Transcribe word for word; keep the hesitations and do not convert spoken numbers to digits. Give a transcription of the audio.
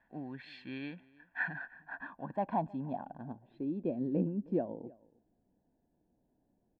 五十，我再看几秒了，十一点零九。